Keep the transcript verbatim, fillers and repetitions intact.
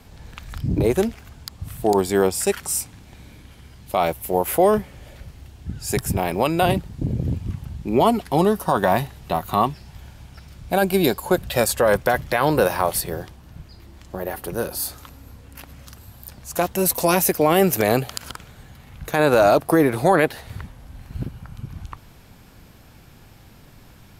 Nathan, four zero six, five four four, six nine one nine, one owner car guy dot com, and I'll give you a quick test drive back down to the house here right after this. It's got those classic lines, man. Kind of the upgraded Hornet.